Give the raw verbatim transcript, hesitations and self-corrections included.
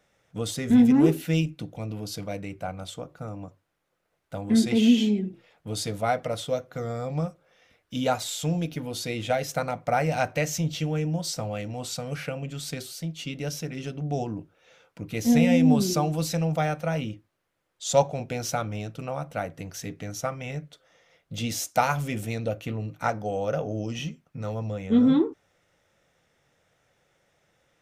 Você vive no Uhum. efeito quando você vai deitar na sua cama. Então você, ch- Entendi. você vai para sua cama e assume que você já está na praia até sentir uma emoção. A emoção eu chamo de o sexto sentido e a cereja do bolo. Porque sem a emoção Hum. você não vai atrair. Só com pensamento não atrai. Tem que ser pensamento de estar vivendo aquilo agora, hoje, não amanhã. Uhum.